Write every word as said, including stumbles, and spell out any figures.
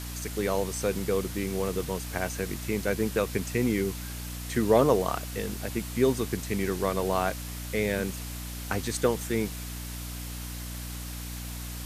basically all of a sudden go to being one of the most pass-heavy teams. I think they'll continue to run a lot, and I think Fields will continue to run a lot, and I just don't think